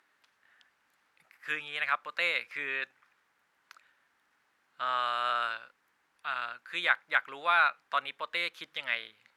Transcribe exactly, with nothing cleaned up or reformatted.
คืออย่างนี้นะครับโปเต้คือเอ่อเอ่อคืออยากอยากรู้ว่าตอนนี้โปเต้คิดยังไง